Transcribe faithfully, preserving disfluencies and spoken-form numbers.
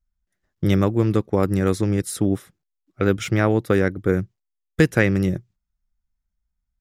Nie mogłem dokładnie rozumieć słów, ale brzmiało to jakby: „Pytaj mnie!”